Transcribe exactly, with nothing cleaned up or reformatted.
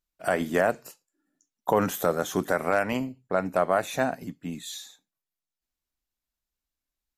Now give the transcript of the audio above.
Aïllat, consta de soterrani, planta baixa i pis.